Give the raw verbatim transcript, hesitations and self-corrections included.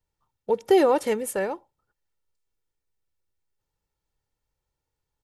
어때요? 재밌어요?